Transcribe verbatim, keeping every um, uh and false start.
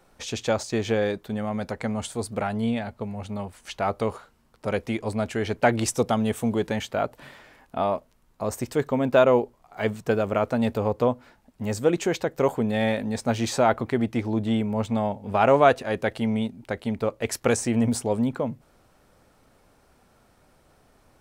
Ešte šťastie, že tu nemáme také množstvo zbraní, ako možno v štátoch, ktoré ty označuješ, že takisto tam nefunguje ten štát. Ale z tých tvojich komentárov, aj teda vrátanie tohoto, nezveličuješ tak trochu, ne, nesnažíš sa ako keby tých ľudí možno varovať aj takými, takýmto expresívnym slovníkom?